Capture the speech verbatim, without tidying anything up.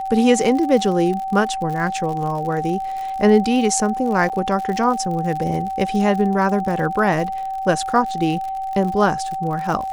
But he is individually much more natural than Allworthy, and indeed is something like what Doctor Johnson would have been if he had been rather better bred, less crotchety, and blessed with more health.